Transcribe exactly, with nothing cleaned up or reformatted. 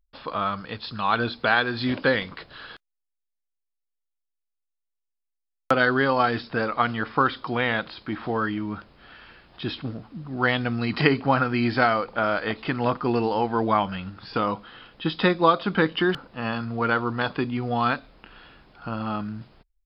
Um, it's not as bad as you think. But I realized that on your first glance, before you just randomly take one of these out, uh, it can look a little overwhelming. So just take lots of pictures and whatever method you want. Um,